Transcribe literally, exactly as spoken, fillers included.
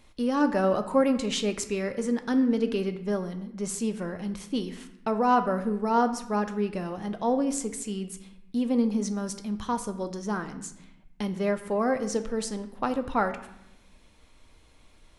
Iago, according to Shakespeare, is an unmitigated villain, deceiver, and thief, a robber who robs Rodrigo and always succeeds even in his most impossible designs, and therefore is a person quite apart